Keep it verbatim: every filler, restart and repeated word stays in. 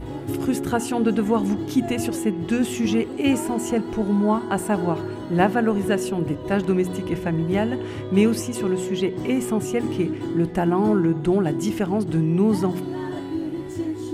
Frustration de devoir vous quitter sur ces deux sujets essentiels pour moi, à savoir la valorisation des tâches domestiques et familiales, mais aussi sur le sujet essentiel qui est le talent, le don, la différence de nos enfants.